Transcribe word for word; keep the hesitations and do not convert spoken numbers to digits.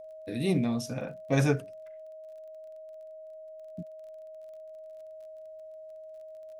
Medellín, ¿no? O sea, puede ser.